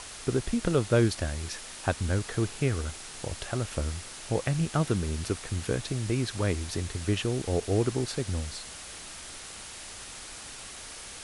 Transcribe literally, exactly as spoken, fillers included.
But the people of those days had no coherer or telephone or any other means of converting these waves into visual or audible signals.